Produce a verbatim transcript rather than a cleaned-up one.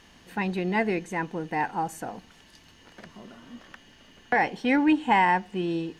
Find you another example of that also. Hold on. All right, here we have the